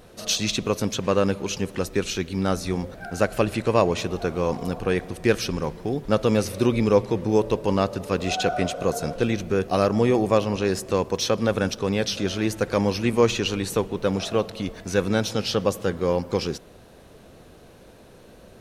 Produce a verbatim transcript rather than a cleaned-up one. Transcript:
trzydzieści procent przebadanych uczniów klas pierwszych gimnazjum zakwalifikowało się do tego projektu w pierwszym roku, natomiast w drugim roku było to ponad dwadzieścia pięć procent. Te liczby alarmują, uważam, że jest to potrzebne, wręcz konieczne. Jeżeli jest taka możliwość, jeżeli są ku temu środki zewnętrzne, trzeba z tego korzystać.